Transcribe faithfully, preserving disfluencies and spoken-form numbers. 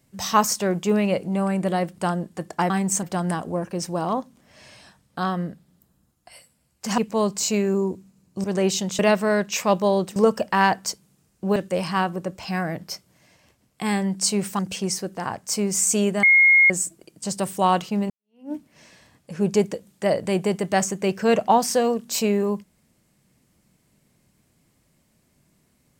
imposter doing it, knowing that I've done that I've done that work as well. Um, to help people to relationship, whatever troubled, look at what they have with a parent and to find peace with that, to see them as just a flawed human being who did the, the, they did the best that they could. Also to